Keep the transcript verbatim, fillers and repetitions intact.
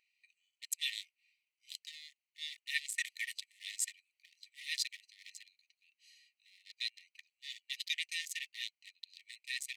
自分に対するペンっていうことを自分に対する